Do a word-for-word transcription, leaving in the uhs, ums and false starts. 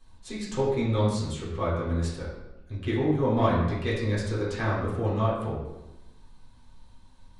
"Cease talking nonsense," replied the minister, "and give all your mind to getting us to the town before nightfall."